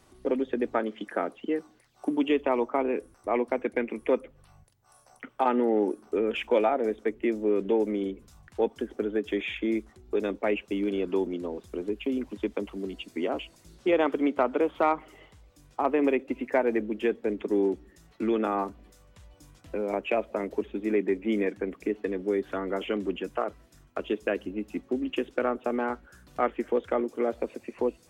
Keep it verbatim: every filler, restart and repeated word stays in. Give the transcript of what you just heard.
produse de panificație, cu bugete alocate, alocate pentru tot anul școlar, respectiv două mii optsprezece și până în paisprezece iunie două mii nouăsprezece, inclusiv pentru municipiul Iași. Ieri am primit adresa, avem rectificare de buget pentru luna aceasta în cursul zilei de vineri, pentru că este nevoie să angajăm bugetar aceste achiziții publice. Speranța mea ar fi fost ca lucrurile astea să fi fost